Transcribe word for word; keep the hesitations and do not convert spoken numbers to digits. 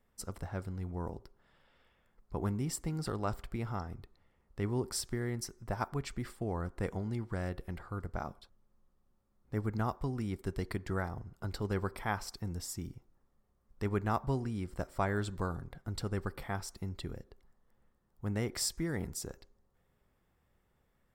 of the heavenly world. But when these things are left behind, they will experience that which before they only read and heard about. They would not believe that they could drown until they were cast in the sea. They would not believe that fires burned until they were cast into it. When they experience it,